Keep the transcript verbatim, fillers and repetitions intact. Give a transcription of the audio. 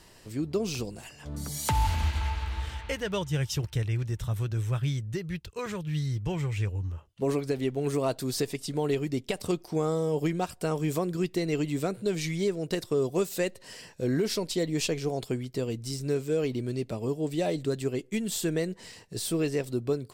Vue dans ce journal. Et d'abord direction Calais où des travaux de voirie débutent aujourd'hui. Bonjour Jérôme. Bonjour Xavier, bonjour à tous. Effectivement, les rues des Quatre Coins, rue Martin, rue Van Gruten et rue du vingt-neuf juillet vont être refaites. Le chantier a lieu chaque jour entre huit heures et dix-neuf heures. Il est mené par Eurovia. Il doit durer une semaine sous réserve de bonnes